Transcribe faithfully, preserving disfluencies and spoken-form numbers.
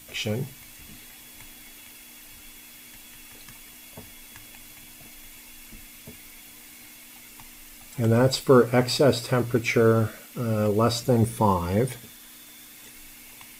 action. And that's for excess temperature uh, less than five.